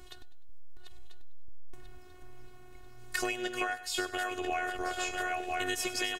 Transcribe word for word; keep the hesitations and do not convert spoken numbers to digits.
Clean the cracks or borrow the wire brush. In this example,